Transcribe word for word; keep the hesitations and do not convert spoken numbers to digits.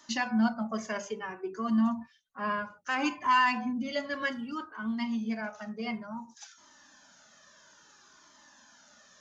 siya, no, tungkol sa sinabi ko, no, uh, kahit uh, hindi lang naman youth ang nahihirapan din, no,